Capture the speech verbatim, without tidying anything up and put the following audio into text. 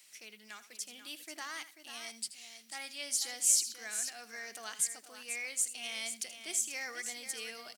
created an opportunity for that, and that idea has just grown over the last couple of years. And this year we're going to do